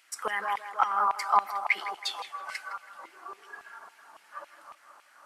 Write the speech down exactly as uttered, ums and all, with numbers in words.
scrapped out of the pit.